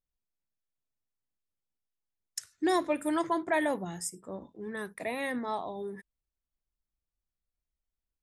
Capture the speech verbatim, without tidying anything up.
No, porque uno compra lo básico, una crema o un...